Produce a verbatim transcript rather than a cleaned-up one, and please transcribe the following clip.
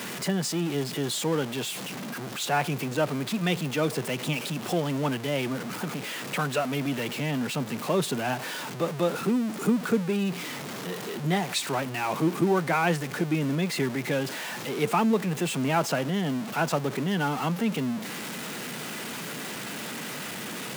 Tennessee is, is sort of just stacking things up. I mean, we keep making jokes that they can't keep pulling one a day, but I mean, turns out maybe they can or something close to that. But but who who could be next right now? Who who are guys that could be in the mix here? Because if I'm looking at this from the outside in, outside looking in, I'm thinking